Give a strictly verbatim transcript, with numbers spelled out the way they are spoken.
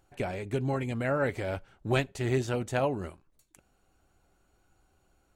guy at Good Morning America went to his hotel room.